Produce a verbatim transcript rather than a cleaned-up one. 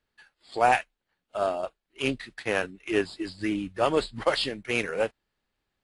flat uh, ink pen is is the dumbest brush and painter. That